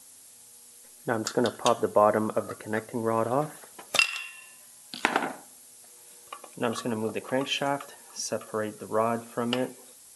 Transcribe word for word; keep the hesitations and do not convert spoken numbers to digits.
Now I'm just going to pop the bottom of the connecting rod off. Now I'm just going to move the crankshaft, separate the rod from it.